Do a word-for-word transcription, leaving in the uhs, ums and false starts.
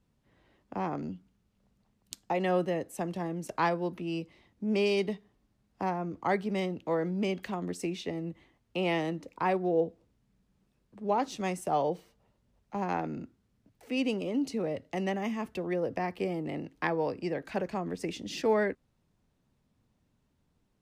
Um, I know that sometimes I will be mid um, argument or mid conversation, and I will watch myself um, feeding into it, and then I have to reel it back in, and I will either cut a conversation short